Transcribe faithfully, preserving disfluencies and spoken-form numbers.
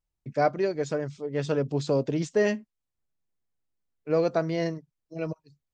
DiCaprio, que eso le, que eso le puso triste. Luego también, no lo hemos-